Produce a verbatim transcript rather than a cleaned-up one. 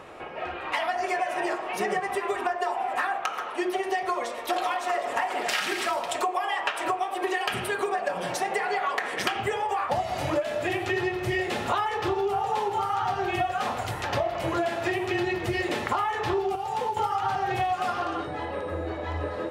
Allez, vas-y, gamin, c'est bien. C'est bien, mais tu te bouges maintenant. Hein? Tu utilises ta gauche, tu crochet. Allez, une jambe. Tu comprends là? Tu comprends, tu bouges alors, tu te secoues maintenant. C'est le dernier round. Je veux plus en voir. On poulet, ding, ding, ding, ding. Aïe, tout over, yeah. On poulet, ding, ding, ding, ding. Aïe, tout over, yeah.